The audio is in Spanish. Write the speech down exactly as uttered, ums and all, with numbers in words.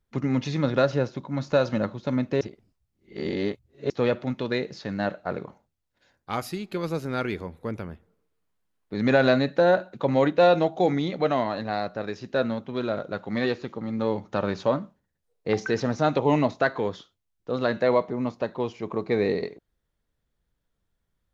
Pues muchísimas gracias. ¿Tú cómo estás? Mira, justamente eh, estoy a punto de cenar algo. Ah, sí, ¿qué vas a cenar, viejo? Cuéntame. Pues mira, la neta, como ahorita no comí, bueno, en la tardecita no tuve la, la comida, ya estoy comiendo tardezón. Este, se me están antojando unos tacos. Entonces, la neta, voy a pedir unos tacos, yo creo que de